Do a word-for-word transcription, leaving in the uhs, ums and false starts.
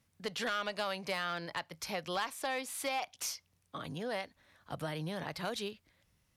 the drama going down at the Ted Lasso set. I knew it. I bloody knew it. I told you.